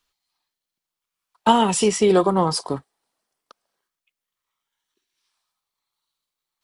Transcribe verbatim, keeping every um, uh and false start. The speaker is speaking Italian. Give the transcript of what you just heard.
Ah, sì, sì, lo conosco.